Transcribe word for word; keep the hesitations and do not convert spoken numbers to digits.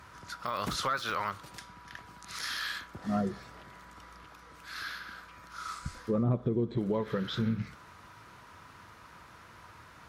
Uh oh, Swazer's on. Nice. We're gonna have to go to Warframe soon.